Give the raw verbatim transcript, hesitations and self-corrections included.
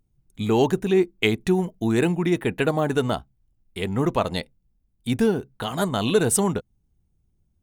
ലോകത്തിലെ ഏറ്റവും ഉയരം കൂടിയ കെട്ടിടമാണിതെന്നാ എന്നോട് പറഞ്ഞേ. ഇത് കാണാൻ നല്ല രസമുണ്ട്!